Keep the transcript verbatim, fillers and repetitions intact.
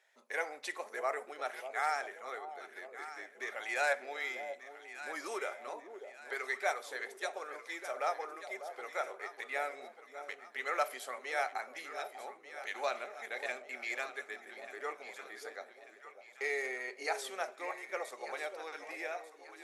Eran chicos de barrios muy marginales, ¿no? de, de, de, de, de realidades muy, muy duras, ¿no? Pero que, claro, se vestían con los kids, hablaban con los kids, pero claro, eh, tenían primero la fisonomía andina, ¿no? Peruana, eran, eran inmigrantes del, del interior, como se dice acá. Eh, y hace una crónica, los acompaña todo el día.